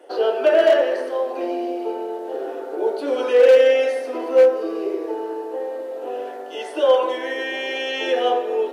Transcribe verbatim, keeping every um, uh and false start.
Jamais sans rire, pour tous les souvenirs qui s'ennuient.